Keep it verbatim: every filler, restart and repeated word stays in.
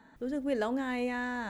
รู้สึกผิดแล้วไงอ่ะ